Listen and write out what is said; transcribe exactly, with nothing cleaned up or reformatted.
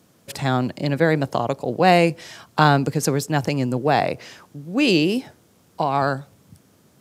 town in a very methodical way um, because there was nothing in the way. We are